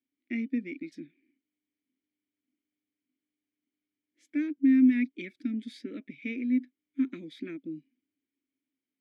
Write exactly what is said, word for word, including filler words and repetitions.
er i bevægelse. Start med at mærke efter, om du sidder behageligt og afslappet.